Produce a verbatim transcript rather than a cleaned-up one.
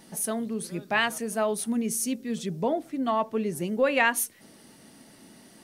São dos repasses aos municípios de Bonfinópolis, em Goiás,